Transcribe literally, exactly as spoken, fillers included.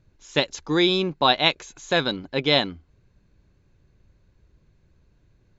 Set green by x seven again.